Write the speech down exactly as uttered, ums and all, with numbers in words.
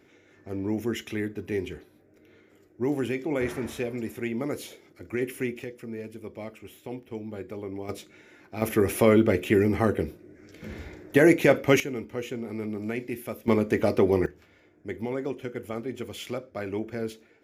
and Rovers cleared the danger. Rovers equalised in seventy-three minutes. A great free kick from the edge of the box was thumped home by Dylan Watts after a foul by Kieran Harkin. Derry kept pushing and pushing, and in the ninety-fifth minute they got the winner. McMonagall took advantage of a slip by Lopez